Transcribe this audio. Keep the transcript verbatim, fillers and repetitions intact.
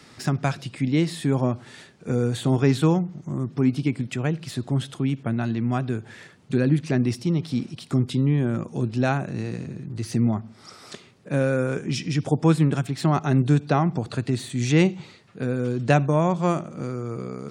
En particulier sur euh, son réseau euh, politique et culturel qui se construit pendant les mois de, de la lutte clandestine et qui, qui continue euh, au-delà euh, de ces mois. Euh, je, je propose une réflexion en deux temps pour traiter ce sujet. Euh, D'abord, euh,